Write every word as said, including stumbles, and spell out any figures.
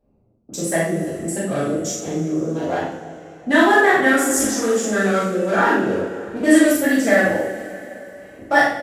just I think it's a piece of garbage and you ruined my life. No one that knows the situation or knows me would argue, because it was pretty terrible. But